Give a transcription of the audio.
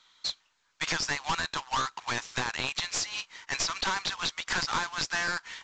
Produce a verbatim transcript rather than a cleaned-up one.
because they wanted to work with that agency, and sometimes it was because I was there